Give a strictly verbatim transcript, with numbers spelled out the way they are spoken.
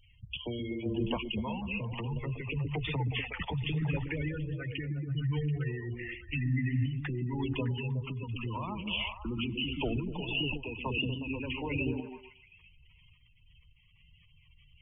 au département, simplement cinquante pour cent. Compte tenu de la période dans laquelle nous vivons et il est dit que l'eau est un bien de plus en plus rare, l'objectif pour nous consiste à sensibiliser à la fois les